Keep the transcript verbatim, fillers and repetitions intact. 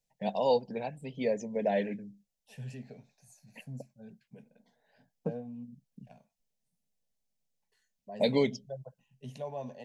Hör auf, du kannst nicht hier so beleidigen. Entschuldigung, das ist Fußball. Tut mir leid. Ähm, ja. Weiß Na gut. Nicht. Ich glaube, am Ende